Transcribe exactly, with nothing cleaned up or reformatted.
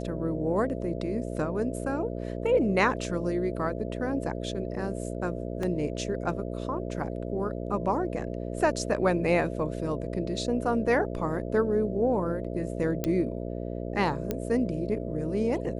a reward if they do so and so, they naturally regard the transaction as of the nature of a contract or a bargain, such that when they have fulfilled the conditions on their part, the reward is their due, as indeed it really is.